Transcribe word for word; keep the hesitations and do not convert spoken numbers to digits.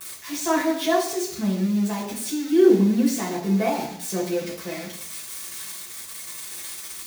I saw her just as plainly as I could see you when you sat up in bed, Sylvia declared.